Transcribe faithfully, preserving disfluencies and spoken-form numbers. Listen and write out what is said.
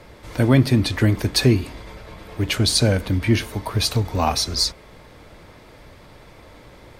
They went in to drink the tea, which was served in beautiful crystal glasses.